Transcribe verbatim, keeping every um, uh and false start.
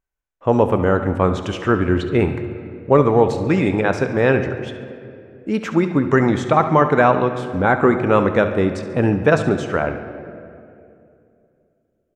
Home of American Funds Distributors, Incorporated, one of the world's leading asset managers. Each week we bring you stock market outlooks, macroeconomic updates, and investment strategy.